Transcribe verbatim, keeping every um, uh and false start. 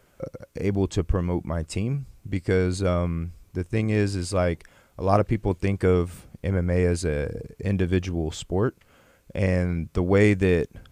able to promote my team, because um, the thing is, is like a lot of people think of M M A as a individual sport, and the way that